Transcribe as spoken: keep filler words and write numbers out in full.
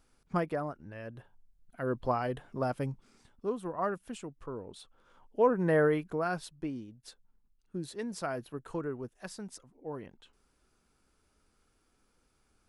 "My gallant Ned," I replied, laughing, "those were artificial pearls, ordinary glass beads, whose insides were coated with essence of orient."